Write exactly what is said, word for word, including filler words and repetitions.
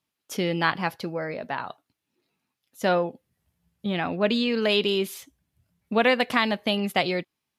to not have to worry about. So, you know, what do you ladies, what are the kind of things that you're